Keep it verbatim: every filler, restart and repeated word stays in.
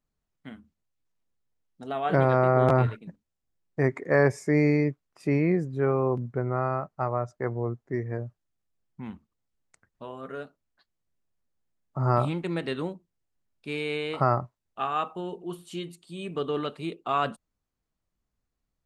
हम्म। मतलब आवाज नहीं करती, बोलती है आ, लेकिन। एक ऐसी चीज जो बिना आवाज के बोलती है। हम्म। और हाँ। हिंट में दे दूं कि हाँ। आप उस चीज की बदौलत ही आज